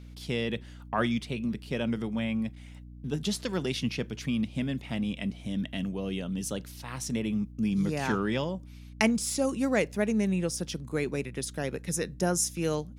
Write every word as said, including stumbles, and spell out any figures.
kid? Are you taking the kid under the wing? The, just the relationship between him and Penny and him and William is like fascinatingly mercurial. Yeah. And so you're right. Threading the needle is such a great way to describe it because it does feel